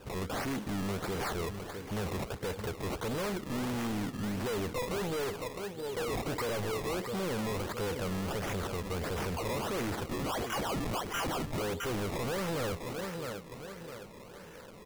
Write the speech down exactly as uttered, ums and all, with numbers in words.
Алексей и Макаров. У меня тут опять картошка ноль, и я ее попробовал, попробовал, штука работает, ну, можно сказать, там не совсем, что это совсем хорошо, если тоже можно, можно,